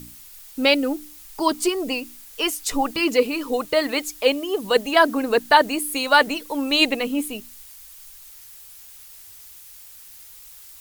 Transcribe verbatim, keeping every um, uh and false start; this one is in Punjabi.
ਮੈਨੂੰ ਕੋਚੀਨ ਦੇ ਇਸ ਛੋਟੇ ਜਿਹੇ ਹੋਟਲ ਵਿੱਚ ਇੰਨੀ ਵਧੀਆ ਗੁਣਵੱਤਾ ਦੀ ਸੇਵਾ ਦੀ ਉਮੀਦ ਨਹੀਂ ਸੀ!